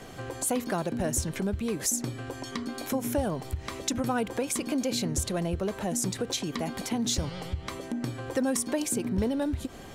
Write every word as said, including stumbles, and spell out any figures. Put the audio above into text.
Safeguard a person from abuse. Fulfill, to provide basic conditions to enable a person to achieve their potential. The most basic minimum